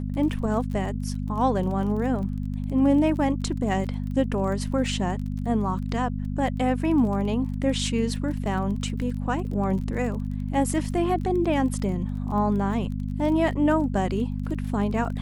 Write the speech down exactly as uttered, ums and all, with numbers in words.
and twelve beds all in one room. And when they went to bed, the doors were shut and locked up. But every morning their shoes were found to be quite worn through, as if they had been danced in all night. And yet nobody could find out